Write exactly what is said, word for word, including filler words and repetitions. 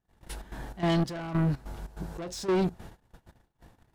And um, let's see